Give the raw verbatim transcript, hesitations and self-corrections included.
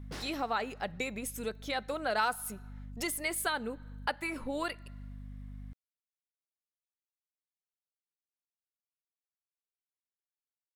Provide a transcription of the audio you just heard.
ਕਿ ਹਵਾਈ ਅੱਡੇ ਦੀ ਸੁਰੱਖਿਆ ਤੋਂ ਨਾਰਾਜ਼ ਸੀ, ਜਿਸ ਨੇ ਸਾਨੂੰ ਅਤੇ ਹੋਰ